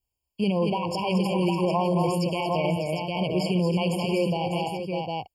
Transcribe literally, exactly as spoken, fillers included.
you know, that time we were all in this together, and it was, you know, nice to hear that